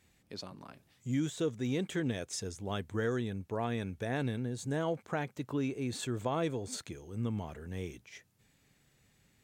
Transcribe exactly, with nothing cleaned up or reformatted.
is online. Use of the internet, says librarian Brian Bannon, is now practically a survival skill in the modern age.